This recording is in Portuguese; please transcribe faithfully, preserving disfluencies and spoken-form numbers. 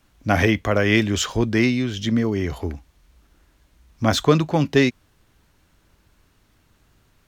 Narrei para ele os rodeios de meu erro. Mas quando contei